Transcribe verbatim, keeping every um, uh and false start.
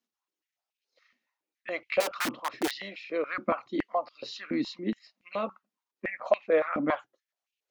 Les quatre autres fusils furent répartis entre Cyrus Smith, Noble, Pencroff et Harbert.